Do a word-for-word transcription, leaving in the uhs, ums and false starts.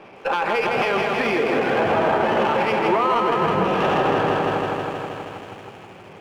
I hate M C.